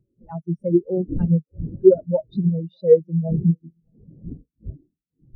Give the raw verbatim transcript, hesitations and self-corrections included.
as you say, we all kind of grew up watching those shows and wanting to